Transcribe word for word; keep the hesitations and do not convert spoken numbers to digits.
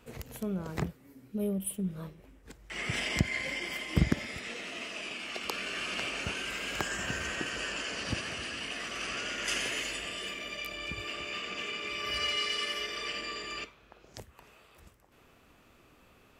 Цунами. Моего цунами.